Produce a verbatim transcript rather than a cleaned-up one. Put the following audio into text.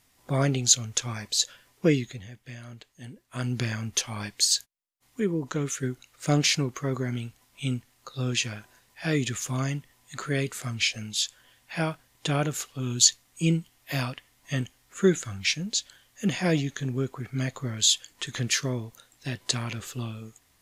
bindings on types, where you can have bound and unbound types. We will go through functional programming in Clojure, how you define and create functions, how data flows in, out, and through functions, and how you can work with macros to control that data flow.